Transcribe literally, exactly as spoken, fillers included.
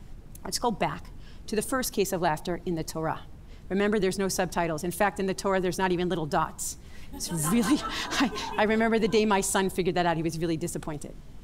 Let's go back to the first case of laughter in the Torah. Remember, there's no subtitles. In fact, in the Torah, there's not even little dots. It's really, I, I remember the day my son figured that out. He was really disappointed.